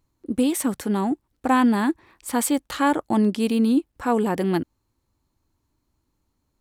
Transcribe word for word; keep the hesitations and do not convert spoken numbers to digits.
बे सावथुनाव प्राणआ सासे थार अनगिरिनि फाव लादोंमोन।